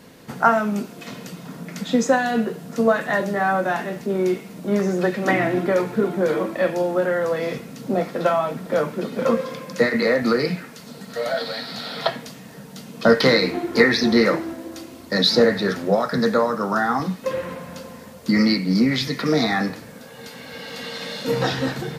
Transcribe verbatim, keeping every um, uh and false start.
Um, she said to let Ed know that if he uses the command, go poo-poo, it will literally make the dog go poo-poo. Ed, Ed Lee? Go ahead, Lee. Okay, here's the deal. Instead of just walking the dog around, you need to use the command